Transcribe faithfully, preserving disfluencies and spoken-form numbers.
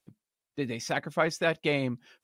Did they sacrifice that game